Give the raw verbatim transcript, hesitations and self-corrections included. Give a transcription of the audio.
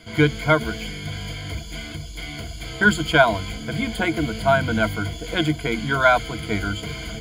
good coverage. Here's a challenge. Have you taken the time and effort to educate your applicators